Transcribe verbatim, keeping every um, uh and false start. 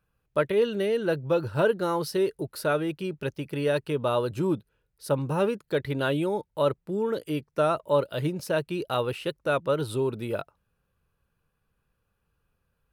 पटेल ने लगभग हर गाँव से उकसावे की प्रतिक्रिया के बावजूद संभावित कठिनाइयों और पूर्ण एकता और अहिंसा की आवश्यकता पर जोर दिया।